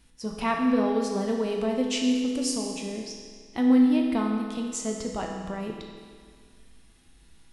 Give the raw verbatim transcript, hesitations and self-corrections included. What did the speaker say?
So Cap'n Bill was led away by the chief of the soldiers, and when he had gone the king said to Button-Bright,